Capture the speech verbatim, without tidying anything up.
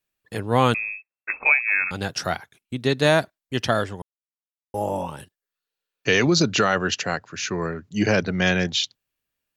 and run on that track. You did that, your tires were going on. It was a driver's track for sure. You had to manage